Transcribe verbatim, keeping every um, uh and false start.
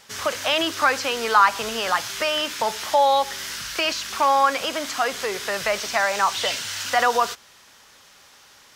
Put any protein you like in here, like beef or pork, fish, prawn, even tofu for a vegetarian option. That'll work